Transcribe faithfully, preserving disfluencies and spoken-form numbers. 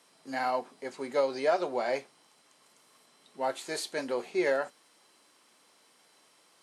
Now, if we go the other way, watch this spindle here.